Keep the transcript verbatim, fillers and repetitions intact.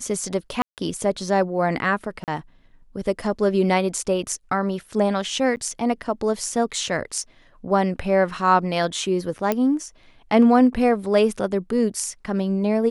consisted of khaki such as I wore in Africa, with a couple of United States Army flannel shirts and a couple of silk shirts, one pair of hobnailed shoes with leggings, and one pair of laced leather boots coming nearly